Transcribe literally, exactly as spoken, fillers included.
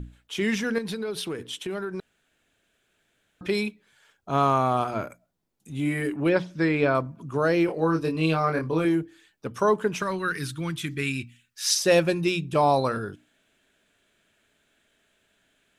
Choose your Nintendo Switch, two hundred p uh, you with the uh, gray or the neon and blue. The Pro Controller is going to be seventy dollars.